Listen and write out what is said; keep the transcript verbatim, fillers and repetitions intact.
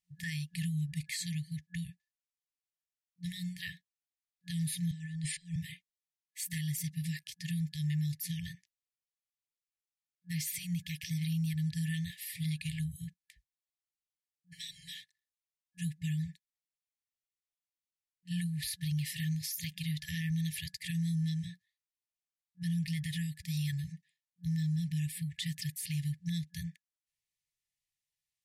borta i grå byxor och skjortor. De andra, de som har uniformer, ställer sig på vakt runt om i matsalen. När Sinikka kliver in genom dörrarna flyger Lo upp. Mamma, ropar hon. Lo springer fram och sträcker ut armarna för att krama om mamma. Men hon glider rakt igenom och mamma bara fortsätter att sleva upp maten.